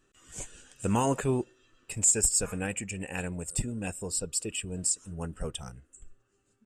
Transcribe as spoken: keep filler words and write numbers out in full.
The molecule consists of a nitrogen atom with two methyl substituents and one proton.